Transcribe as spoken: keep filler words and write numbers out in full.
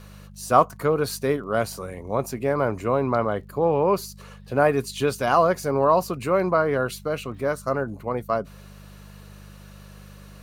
South Dakota State Wrestling. Once again, I'm joined by my co-hosts. Tonight it's just Alex, and we're also joined by our special guest, one hundred twenty-five